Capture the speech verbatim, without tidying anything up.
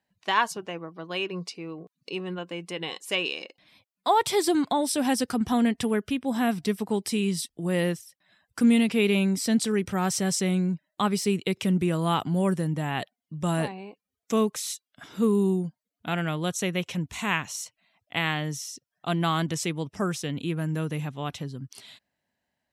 that's what they were relating to, even though they didn't say it. Autism also has a component to where people have difficulties with communicating, sensory processing. Obviously, it can be a lot more than that, but right. folks who, I don't know, let's say they can pass as a non-disabled person, even though they have autism.